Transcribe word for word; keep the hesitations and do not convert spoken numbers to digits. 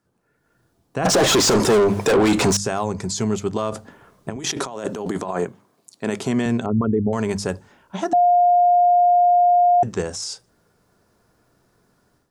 That's actually something that we can sell and consumers would love, and we should call that Dolby Volume. And I came in on Monday morning and said, I had this.